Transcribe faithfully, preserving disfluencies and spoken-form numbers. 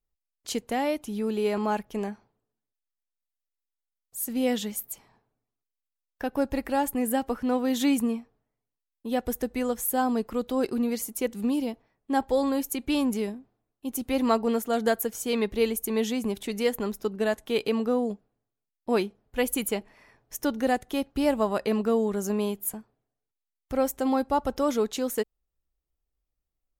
Читает Юлия Маркина. Свежесть. Какой прекрасный запах новой жизни. Я поступила в самый крутой университет в мире на полную стипендию, и теперь могу наслаждаться всеми прелестями жизни в чудесном студгородке эм гэ у. Ой, простите, в студгородке первого эм гэ у, разумеется. Просто мой папа тоже учился